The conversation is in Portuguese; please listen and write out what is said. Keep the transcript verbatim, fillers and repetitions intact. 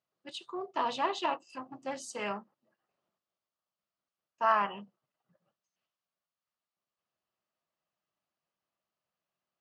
Vou te contar já já o que aconteceu. Para.